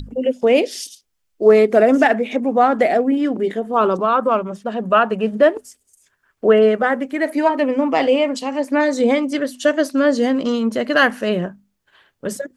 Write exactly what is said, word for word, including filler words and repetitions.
دول اخوات، وطالعين بقى بيحبوا بعض قوي وبيخافوا على بعض وعلى مصلحة بعض جدا. وبعد كده في واحدة منهم بقى اللي هي مش عارفة اسمها جيهان دي، بس مش عارفة اسمها جيهان ايه، انت اكيد عارفاها. بس